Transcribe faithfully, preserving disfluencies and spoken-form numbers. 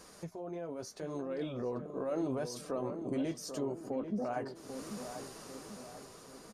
California Western Railroad run west from Willits to Fort Bragg.